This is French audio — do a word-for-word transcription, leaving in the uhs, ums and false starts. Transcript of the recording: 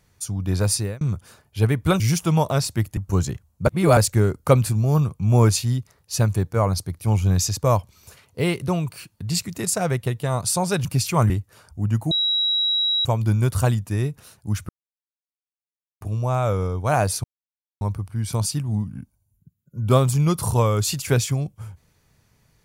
ou des A C M, j'avais plein de justement inspectés posés. Bah oui, parce que comme tout le monde, moi aussi, ça me fait peur l'inspection jeunesse et sport. Et donc, discuter de ça avec quelqu'un sans être une question à lui, ou du coup, une forme de neutralité, où je peux, pour moi, euh, voilà, sont un peu plus sensibles, ou dans une autre euh, situation,